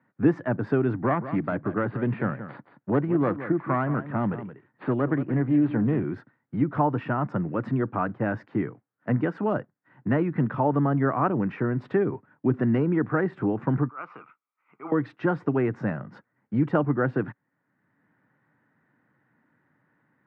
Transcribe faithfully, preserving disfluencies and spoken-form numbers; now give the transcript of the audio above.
This episode is brought to you by Progressive Insurance. Whether you love true crime or comedy, celebrity interviews or news, you call the shots on what's in your podcast queue. And guess what? Now you can call them on your auto insurance too with the Name Your Price tool from Progressive. It works just the way it sounds. You tell Progressive